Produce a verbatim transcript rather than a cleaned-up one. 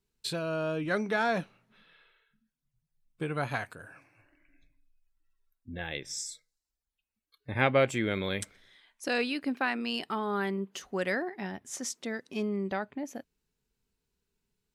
This uh, young guy, bit of a hacker. Nice. And how about you, Emily? So you can find me on Twitter at Sister in Darkness.